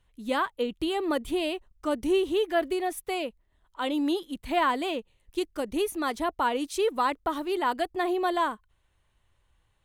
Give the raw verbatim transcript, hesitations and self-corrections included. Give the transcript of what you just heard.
या ए.टी.एम.मध्ये कधीही गर्दी नसते आणि मी इथे आले की कधीच माझ्या पाळीची वाट पाहावी लागत नाही मला.